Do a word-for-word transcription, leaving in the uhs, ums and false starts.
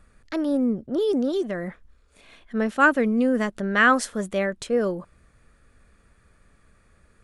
I mean, me neither. And my father knew that the mouse was there too.